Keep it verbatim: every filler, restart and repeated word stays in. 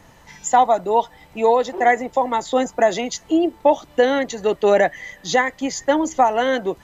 Salvador, e hoje traz informações para a gente importantes, doutora, já que estamos falando